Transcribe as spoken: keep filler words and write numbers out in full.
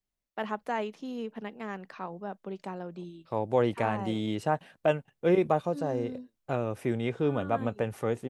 ประทับใจที่พนักงานเขาแบบบริการเราดีเขาบริใช่การดีใช่เป็นเอ้ยบาสเข้าอืใจมเอ่อฟิลนี้คือใช่เหมือนแบบมันเป็น first